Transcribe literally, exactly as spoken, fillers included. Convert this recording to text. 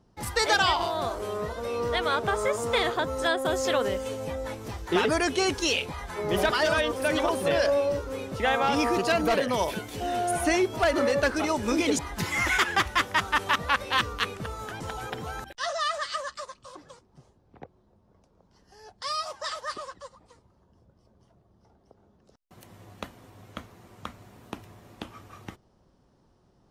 つってだろ。でも私視点はっちゃんさん白です。ダブルケーキめちゃくちゃラインつなぎますね。違います。ビーフチャンネルの精一杯のネタ振りを無限に